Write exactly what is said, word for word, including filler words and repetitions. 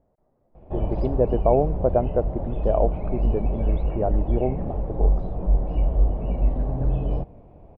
Den Beginn der Bebauung verdankt das Gebiet der aufstrebenden Industrialisierung Magdeburgs.